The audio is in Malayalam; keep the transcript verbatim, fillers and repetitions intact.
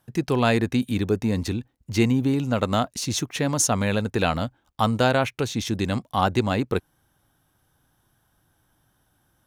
ആയിരത്തി തൊള്ളായിരത്തി ഇരുപത്തിയഞ്ചിൽ ജനീവയിൽ നടന്ന ശിശുക്ഷേമ സമ്മേളനത്തിലാണ് അന്താരാഷ്ട്ര ശിശുദിനം ആദ്യമായി പ്ര